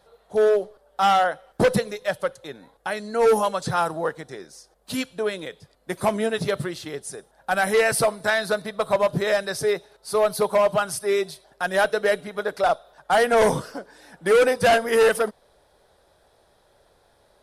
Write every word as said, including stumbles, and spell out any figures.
who are putting the effort in. I know how much hard work it is. Keep doing it. The community appreciates it. And I hear sometimes when people come up here and they say, so-and-so come up on stage, and they have to beg people to clap. I know. The only time we hear from